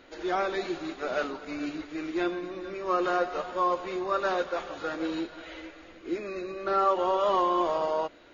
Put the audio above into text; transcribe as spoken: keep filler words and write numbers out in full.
عليه فألقيه في اليم ولا تخافي ولا تحزني إنا راض